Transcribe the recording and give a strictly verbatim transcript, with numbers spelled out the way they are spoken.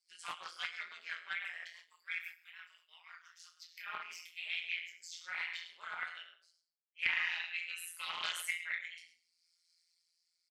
It's almost like you're looking at like a topographic map of Mars or something. Look at all these canyons and scratches. What are those? Yeah, I mean, the skull is super neat.